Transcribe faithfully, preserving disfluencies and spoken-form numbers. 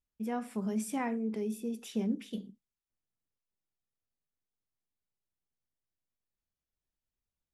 比较符合夏日的一些甜品。